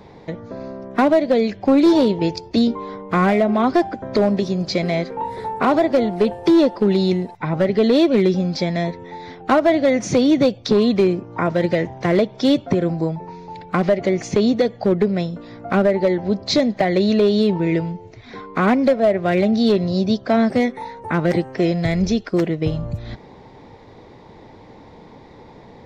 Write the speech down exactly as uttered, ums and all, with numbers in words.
அவர்கள் குழியை வெட்டி ஆழமாக தோண்டுகின்றனர். அவர்கள் வெட்டிய குழியில் அவர்களே விழுகின்றனர். அவர்கள் செய்த கேடு அவர்கள் தலைக்கே திரும்பும். அவர்கள் செய்த கொடுமை அவர்கள் உச்சன் தலையிலேயே விழும். ஆண்டவர் வழங்கிய நீதிக்காக அவருக்கு நன்றி கூறுவேன்.